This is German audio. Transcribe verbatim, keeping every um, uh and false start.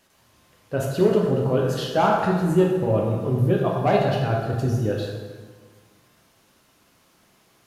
Das Kyoto-Protokoll ist stark kritisiert worden und wird auch weiter stark kritisiert.